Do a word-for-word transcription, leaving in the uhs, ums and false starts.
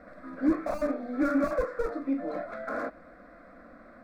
You are, you're not a special people.